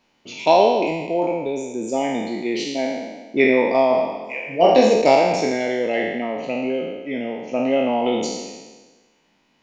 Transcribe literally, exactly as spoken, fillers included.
How important is design education, and you know, uh, what is the current scenario right now from your, you know, from your knowledge?